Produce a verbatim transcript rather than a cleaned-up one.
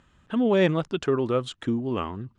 Come away and let the turtle doves coo alone.